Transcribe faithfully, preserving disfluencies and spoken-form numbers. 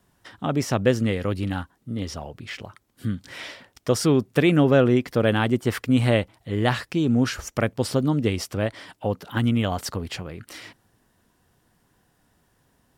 aby sa bez nej rodina nezaobišla. Hm. To sú tri novely, ktoré nájdete v knihe Ľahký muž v predposlednom dejstve od Aniny Lackovičovej.